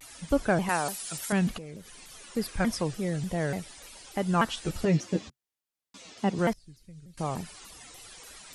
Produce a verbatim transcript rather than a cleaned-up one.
Booker has a friend gave his pencil here and there, had notched the place that had rest his fingers off.